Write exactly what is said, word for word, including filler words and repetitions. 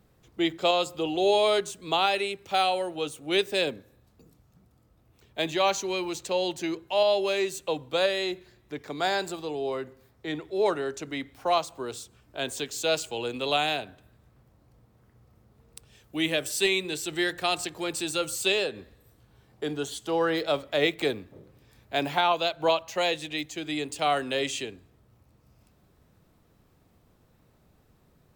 because the Lord's mighty power was with him. And Joshua was told to always obey the commands of the Lord in order to be prosperous and successful in the land. We have seen the severe consequences of sin in the story of Achan and how that brought tragedy to the entire nation.